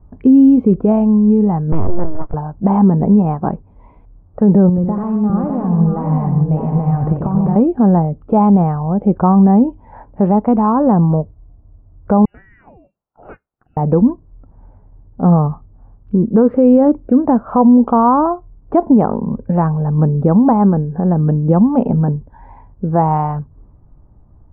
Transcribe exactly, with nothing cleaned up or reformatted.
y xì chang như là mẹ mình hoặc là ba mình ở nhà vậy. Thường thường người ta hay nói rằng là mẹ nào thì con đấy, hoặc là cha nào thì con đấy. Thật ra cái đó là một câu là đúng. Ờ, đôi khi á, chúng ta không có chấp nhận rằng là mình giống ba mình hay là mình giống mẹ mình. Và